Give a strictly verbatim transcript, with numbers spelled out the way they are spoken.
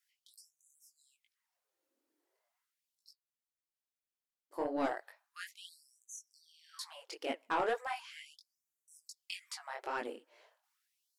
Pull work with me to get out of my head into my body.